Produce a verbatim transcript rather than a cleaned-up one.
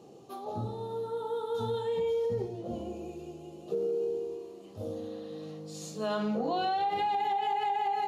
Finally, somewhere